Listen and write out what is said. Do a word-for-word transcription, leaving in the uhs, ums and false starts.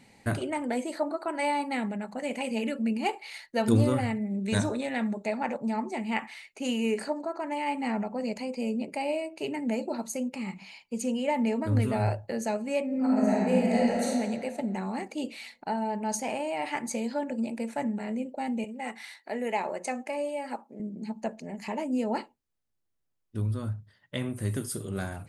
Kỹ Dạ, năng đấy thì không có con a i nào mà nó có thể thay thế được mình hết. Giống đúng như rồi. là ví dụ Dạ, như là một cái hoạt động nhóm chẳng hạn, thì không có con a i nào nó có thể thay thế những cái kỹ năng đấy của học sinh cả. Thì chị nghĩ là nếu mà đúng người rồi. giáo giáo viên giáo viên tập trung vào những cái phần đó á, thì ờ, nó sẽ hạn chế hơn được những cái phần mà liên quan đến là ờ, lừa đảo ở trong cái học học tập khá là nhiều á. Đúng rồi. Em thấy thực sự là